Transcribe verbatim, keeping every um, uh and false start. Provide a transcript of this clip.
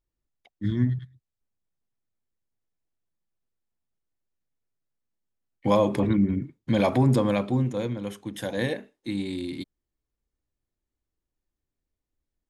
Wow, pues mm, me lo apunto, me lo apunto, eh, me lo escucharé y